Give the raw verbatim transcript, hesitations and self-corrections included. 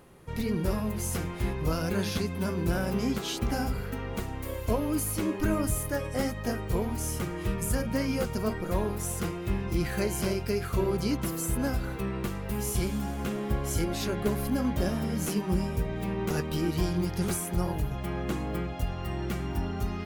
Приносит, ворожит нам на мечтах. Осень, просто это осень, задает вопросы и хозяйкой ходит в снах. Семь, семь шагов нам до зимы по периметру снова.